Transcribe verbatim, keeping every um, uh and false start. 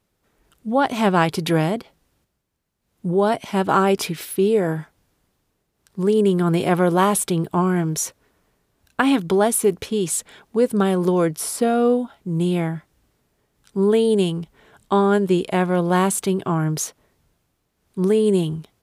What have I to dread? What have I to fear? Leaning on the everlasting arms, I have blessed peace with my Lord so near. Leaning on the everlasting arms, leaning